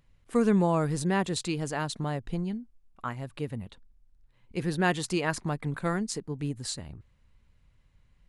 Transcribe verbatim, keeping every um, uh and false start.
Furthermore, His Majesty has asked my opinion. I have given it. If His Majesty asks my concurrence, it will be the same.